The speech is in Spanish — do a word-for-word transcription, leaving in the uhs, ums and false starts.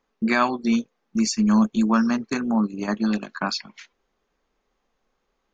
Gaudí diseñó igualmente el mobiliario de la casa.